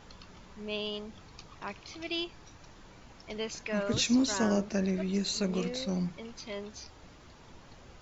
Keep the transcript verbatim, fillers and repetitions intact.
main activity, and this goes а почему салат оливье с огурцом? Intent